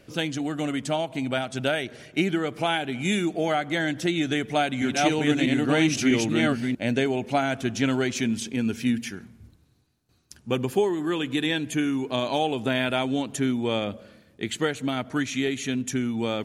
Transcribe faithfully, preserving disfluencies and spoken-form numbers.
The things that we're going to be talking about today either apply to you, or I guarantee you they apply to your children and your grandchildren, and they will apply to generations in the future. But before we really get into uh, all of that, I want to uh, express my appreciation to uh,